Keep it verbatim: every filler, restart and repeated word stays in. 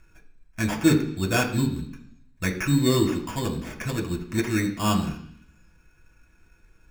and stood without movement, like two rows of columns covered with glittering armor.